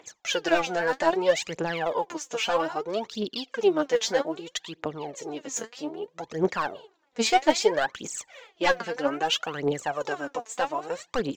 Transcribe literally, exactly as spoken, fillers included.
Przydrożne latarnie oświetlają opustoszałe chodniki i klimatyczne uliczki pomiędzy niewysokimi budynkami. Wyświetla się napis, jak wygląda szkolenie zawodowe podstawowe w policji.